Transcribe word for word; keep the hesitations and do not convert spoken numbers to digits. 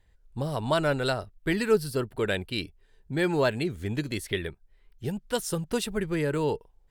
మా అమ్మానాన్నల పెళ్లిరోజు జరుపుకోడానికి మేము వారిని విందుకు తీసుకెళ్ళాం. ఎంత సంతోషపడిపోయారో.